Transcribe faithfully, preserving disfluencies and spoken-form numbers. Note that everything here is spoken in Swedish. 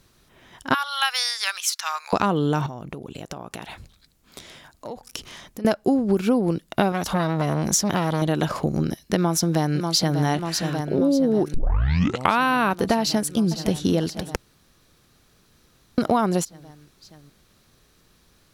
Alla vi gör misstag och alla har dåliga dagar. Och den där oron över att ha en vän som är i en relation där man som vän man som känner man som vän, man som vän, oh, ah, det där känns inte helt. Och andra